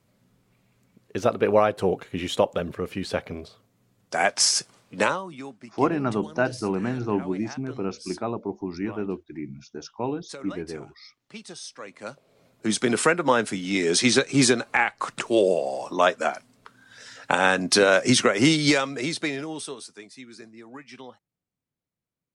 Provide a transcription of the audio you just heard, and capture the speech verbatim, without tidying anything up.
Is that the bit where I talk? Because you stop them for a few seconds. That's... Foren adoptats elements del budisme per explicar la profusió de doctrines, d'escoles i de déus. Peter Straker, who's been a friend of mine for years, he's a, he's an actor like that. And uh, he's great. He um, he's been in all sorts of things. He was in the original